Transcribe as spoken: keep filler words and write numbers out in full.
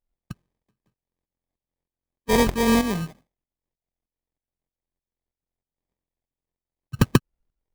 What is your name?